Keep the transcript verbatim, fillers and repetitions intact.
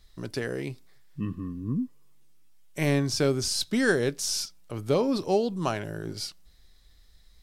cemetery. Mm-hmm. And so the spirits of those old miners